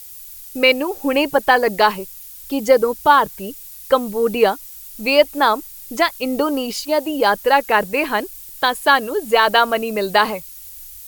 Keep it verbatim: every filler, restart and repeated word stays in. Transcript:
ਮੈਨੂੰ ਹੁਣੇ ਪਤਾ ਲੱਗਾ ਹੈ ਕੀ ਜਦੋਂ ਭਾਰਤੀ ਕੰਬੋਡੀਆ, ਵੀਅਤਨਾਮ ਜਾਂ ਇੰਡੋਨੇਸ਼ੀਆ ਦੀ ਯਾਤਰਾ ਕਰਦੇ ਹਨ ਤਾਂ ਸਾਨੂੰ ਜ਼ਿਆਦਾ ਮਨੀ ਮਿਲਦਾ ਹੈ।